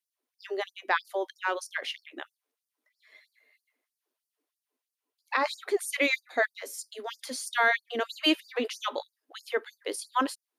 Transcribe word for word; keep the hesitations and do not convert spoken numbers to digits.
I'm gonna be baffled, I will start sharing them. As you consider your purpose, you want to start, you know, maybe if you're having trouble with your purpose, you wanna